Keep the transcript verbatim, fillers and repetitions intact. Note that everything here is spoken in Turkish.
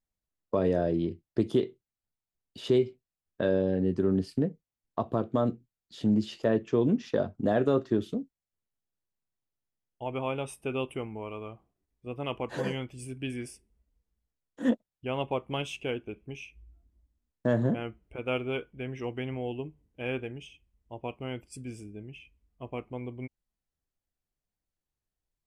Bayağı iyi. Peki şey e, nedir onun ismi? Apartman şimdi şikayetçi olmuş ya. Nerede atıyorsun? Abi hala sitede atıyorum bu arada. Zaten apartmanın yöneticisi biziz. Yan apartman şikayet etmiş. Hı hı. Yani peder de demiş o benim oğlum. E demiş. Apartman yöneticisi biziz demiş. Apartmanda bunu